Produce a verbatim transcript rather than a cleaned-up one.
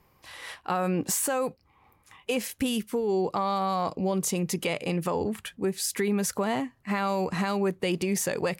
Um, so if people are wanting to get involved with Streamer Square, how how would they do so? Where